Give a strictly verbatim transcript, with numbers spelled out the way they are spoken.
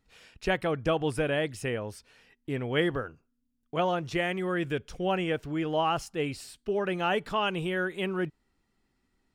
Check out Double Z Ag Sales in Weyburn. Well, on January the twentieth, we lost a sporting icon here in Regina.